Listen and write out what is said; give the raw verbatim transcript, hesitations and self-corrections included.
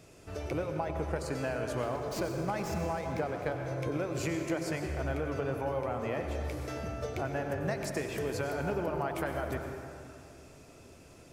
A little microcress in there as well, so nice and light and delicate, with a little jus dressing and a little bit of oil around the edge. And then the next dish was uh, another one of my trademark dishes.